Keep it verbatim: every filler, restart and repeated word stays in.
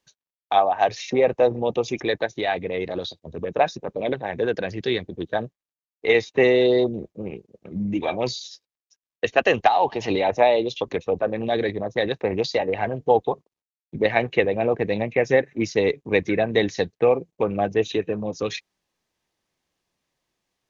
a bajar ciertas motocicletas y a agredir a los agentes de tránsito. Apenas los agentes de tránsito identifican este, mm, digamos, este atentado que se le hace a ellos, porque fue también una agresión hacia ellos, pero ellos se alejan un poco, dejan que tengan lo que tengan que hacer y se retiran del sector con más de siete motos